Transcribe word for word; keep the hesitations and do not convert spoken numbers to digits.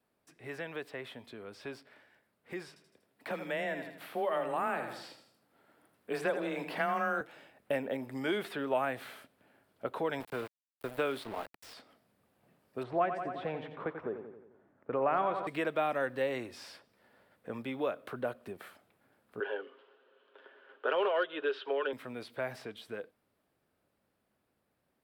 his invitation to us, his, his command for our lives is that we encounter and, and move through life according to, to those lights. Those lights that change quickly, that allow us to get about our days and be what? Productive for him. But I want to argue this morning from this passage that